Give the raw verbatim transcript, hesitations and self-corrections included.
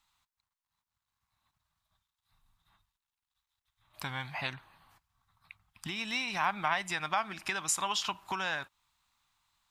تمام، حلو. ليه ليه يا عم؟ عادي، انا بعمل كده، بس انا بشرب كولا.